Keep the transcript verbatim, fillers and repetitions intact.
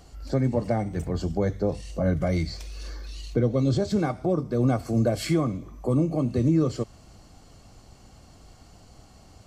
son importantes, por supuesto, para el país. Pero cuando se hace un aporte a una fundación con un contenido social,